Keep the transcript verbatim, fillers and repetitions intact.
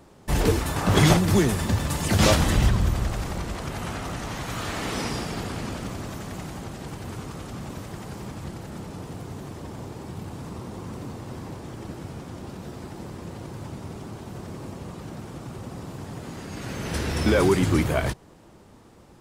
You win. La Uribuidad.